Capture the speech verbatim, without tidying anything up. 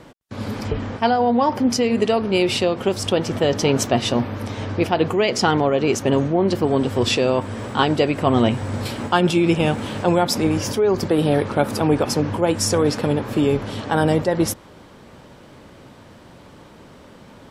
Hello and welcome to the Dog News Show Crufts twenty thirteen special. We've had a great time already. It's been a wonderful, wonderful show. I'm Debbie Connolly. I'm Julie Hill, and we're absolutely thrilled to be here at Crufts, and we've got some great stories coming up for you. And I know Debbie's